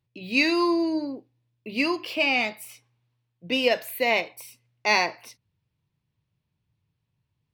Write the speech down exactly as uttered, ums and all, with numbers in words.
you you can't be upset at